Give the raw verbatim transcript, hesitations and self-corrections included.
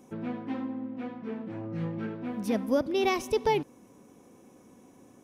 जब वो अपने रास्ते पर